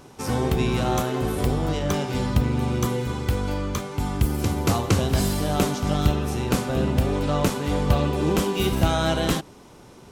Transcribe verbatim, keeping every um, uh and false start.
So wie ein Feuer in mir. Kalte Nächte am Strand, Silbermond auf dem Balkon, Gitarre.